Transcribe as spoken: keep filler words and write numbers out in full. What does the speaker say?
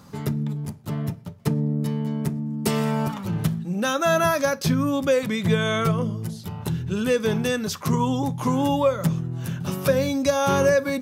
Now that I got two baby girls living in this cruel, cruel world, I thank God every